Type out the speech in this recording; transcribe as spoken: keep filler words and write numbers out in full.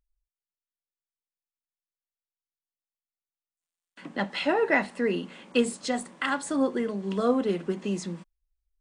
Now, paragraph three is just absolutely loaded with these